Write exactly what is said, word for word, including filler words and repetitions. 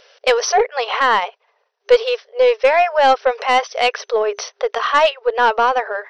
It was certainly high, but he knew very well from past exploits that the height would not bother her.